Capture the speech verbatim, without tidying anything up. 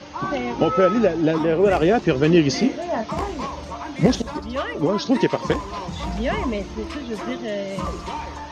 On peut aller la, la, la rue à l'arrière puis revenir ici. Moi, je trouve, ouais, je trouve qu'il est parfait. Je suis bien, mais c'est ça, je veux dire... Euh...